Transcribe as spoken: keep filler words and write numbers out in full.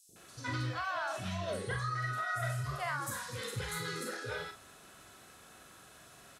啊，这样。